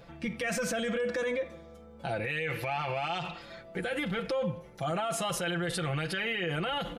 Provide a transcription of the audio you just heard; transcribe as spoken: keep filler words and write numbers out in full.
कि कैसे सेलिब्रेट करेंगे। अरे वाह वाह पिताजी, फिर तो बड़ा सा सेलिब्रेशन होना चाहिए, है ना।